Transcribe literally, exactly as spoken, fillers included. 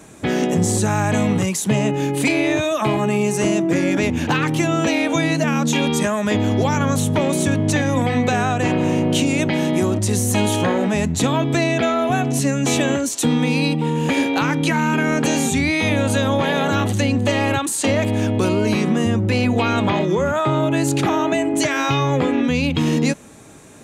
Inside it makes me feel uneasy, baby. I can't live without you. Tell me what am I supposed to do about it? Keep your distance from me. Don't pay no attentions to me. I got a disease, and when I think that I'm sick, believe me, be while my world is coming down with me. You